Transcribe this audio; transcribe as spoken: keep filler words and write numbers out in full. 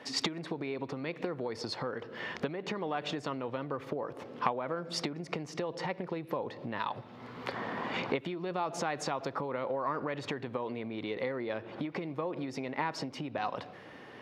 Students will be able to make their voices heard. The midterm election is on November fourth. However, students can still technically vote now. If you live outside South Dakota or aren't registered to vote in the immediate area, you can vote using an absentee ballot.